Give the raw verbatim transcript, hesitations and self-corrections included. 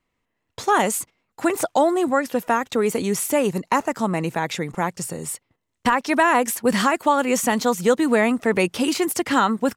Plus, Quince only works with factories that use safe and ethical manufacturing practices. Pack your bags with high-quality essentials you'll be wearing for vacations to come with